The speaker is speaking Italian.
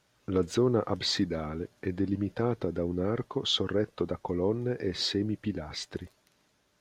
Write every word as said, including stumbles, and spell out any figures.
La zona absidale è delimitata da un arco sorretto da colonne e semipilastri.